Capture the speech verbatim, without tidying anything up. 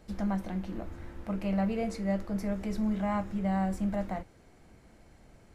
un poquito más tranquilo, porque la vida en ciudad considero que es muy rápida, siempre atar